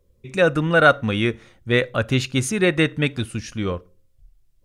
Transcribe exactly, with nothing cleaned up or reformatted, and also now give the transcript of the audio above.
adımlar atmayı ve ateşkesi reddetmekle suçluyor.